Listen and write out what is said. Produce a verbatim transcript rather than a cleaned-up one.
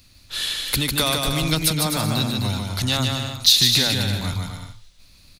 그니까 고민 같은 거 하면 안 되는 거야. 그냥 즐겨야 되는 거야.